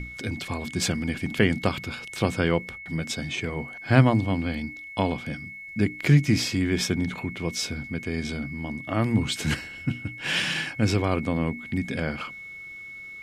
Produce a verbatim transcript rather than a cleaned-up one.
En twaalf december negentien tweeëntachtig trad hij op met zijn show Herman van Veen, All of Him. De critici wisten niet goed wat ze met deze man aan moesten. En ze waren dan ook niet erg